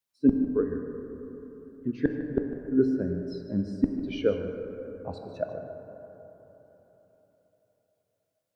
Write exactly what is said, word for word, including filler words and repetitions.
Simple prayer. Contribute to the saints and seek to show hospitality.